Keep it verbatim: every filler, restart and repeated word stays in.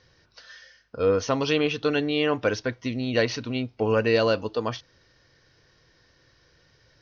Samozřejmě, že to není jenom perspektivní, dají se tu měnit pohledy, ale o tom až